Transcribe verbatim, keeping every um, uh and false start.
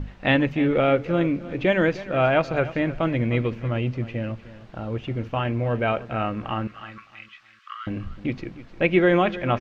And if you are uh, feeling generous, uh, I also have fan funding enabled for my YouTube channel, uh, which you can find more about um, on my page on YouTube. Thank you very much, and I'll